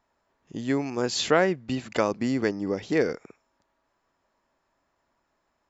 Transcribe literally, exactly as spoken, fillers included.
YOU must Try Beef Galbi when YOU Are here